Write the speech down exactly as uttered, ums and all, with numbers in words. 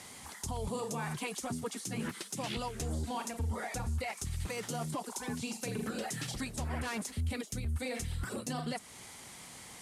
Whole hood wide, can't trust what you say. Talk low, move smart, never brag about stacks. Feds love talking, Slim G's faded blood. Street talk times, chemistry and fear. Cooking up left.